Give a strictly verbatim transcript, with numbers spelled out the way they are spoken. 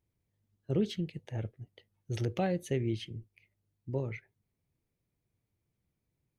Рученьки терпнуть, злипаються віченьки. Боже!